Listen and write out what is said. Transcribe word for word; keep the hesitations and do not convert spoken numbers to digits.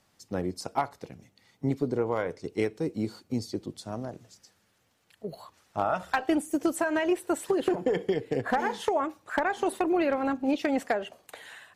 становиться акторами. Не подрывает ли это их институциональность? Ух, а? От институционалиста слышу. Хорошо, хорошо сформулировано, ничего не скажешь.